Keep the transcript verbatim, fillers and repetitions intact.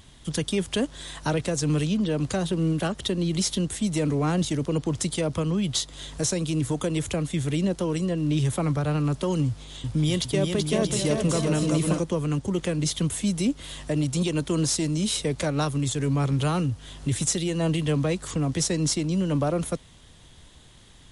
Totakevitra araka mirindra mikasy mirakitra ny lisitry ny mpifidy androany ireo mpanao politika mpanohitra saingy nivoaka ny efitrano fivoriana taoriana ny fanambarana nataony miendrika paikady atongavana amin'ny fankatoavana ankolaka ny lisitry mpifidy ny dinga nataon'ny seni ka lavina izy ireo marindrano ny fitsiriana indrindra mbaiko nampiasain'ny seni no nambarany fa